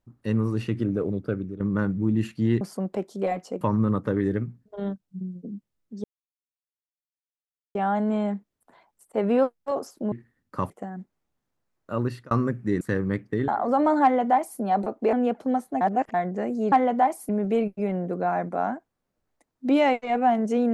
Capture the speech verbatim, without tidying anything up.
En hızlı şekilde unutabilirim. Ben bu ilişkiyi Musun peki gerçekten? kafamdan atabilirim. Hmm. Yani seviyor musun? Kaf alışkanlık değil, sevmek değil. Ha, o zaman halledersin ya. Bak bir an yapılmasına kadar halledersin. Bir gündü galiba. Bir aya bence yine